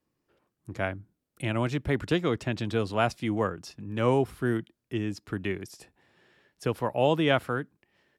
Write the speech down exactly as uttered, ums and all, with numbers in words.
Okay? And I want you to pay particular attention to those last few words. No fruit is produced. So for all the effort